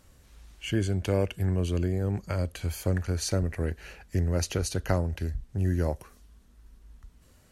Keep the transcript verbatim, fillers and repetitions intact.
She is interred in mausoleum at Ferncliff Cemetery in Westchester County, New York.